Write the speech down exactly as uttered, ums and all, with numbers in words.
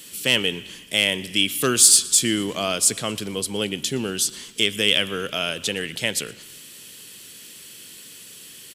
famine and the first to uh, succumb to the most malignant tumors if they ever uh, generated cancer.